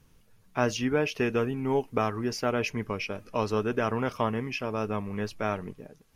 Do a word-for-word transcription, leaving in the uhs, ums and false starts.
از جیبش تعدادی نقد بر روی سرش میپاشد. آزاده درون خانه میشود و مونس برمیگردد.